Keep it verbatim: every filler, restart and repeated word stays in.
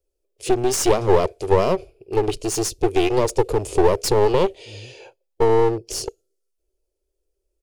für mich sehr hart war, nämlich dieses Bewegen aus der Komfortzone. Mhm. Und